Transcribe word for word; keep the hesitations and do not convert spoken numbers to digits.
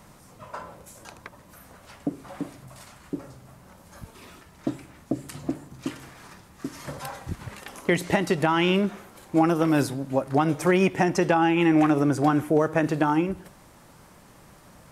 Here's pentadiene. One of them is what, one three pentadiene, and one of them is one four pentadiene.